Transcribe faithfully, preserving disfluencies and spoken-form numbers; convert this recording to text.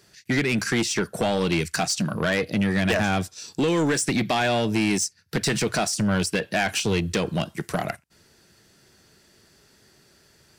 you're going to increase your quality of customer, right? And you're going to yes. have lower risk that you buy all these potential customers that actually don't want your product.